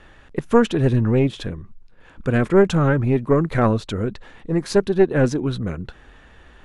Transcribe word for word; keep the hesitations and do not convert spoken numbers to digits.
At first it had enraged him, but after a time he had grown callous to it and accepted it as it was meant.